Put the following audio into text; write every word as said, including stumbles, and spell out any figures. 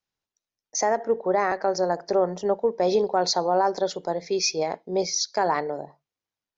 S'ha de procurar que els electrons no colpegin qualsevol altra superfície més que l'ànode.